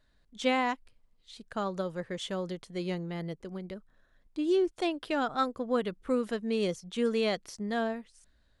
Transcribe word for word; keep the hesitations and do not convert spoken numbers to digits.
Jack, she called over her shoulder to the young man at the window, do you think your uncle would approve of me as Juliet's nurse?